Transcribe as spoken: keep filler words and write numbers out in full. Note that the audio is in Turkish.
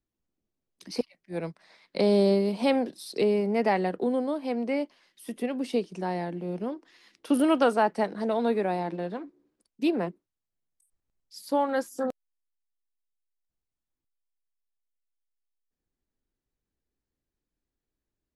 Şey yapıyorum, eee, hem s eee, ne derler, ununu hem de sütünü bu şekilde ayarlıyorum. Tuzunu da zaten, hani, ona göre ayarlarım, değil mi? Sonrasın